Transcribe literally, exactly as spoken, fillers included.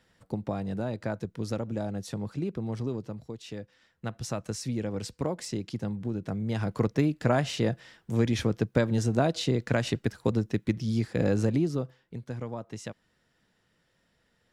компанія, да, яка, типу, заробляє на цьому хліб і, можливо, там хоче написати свій реверс-проксі, який там буде там мега крутий, краще вирішувати певні задачі, краще підходити під їх залізо, інтегруватися.